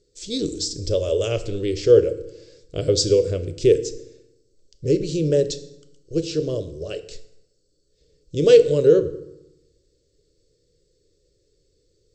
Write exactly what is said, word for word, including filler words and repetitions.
fused until I laughed and reassured him. I obviously don't have any kids. Maybe he meant, what's your mom like? You might wonder,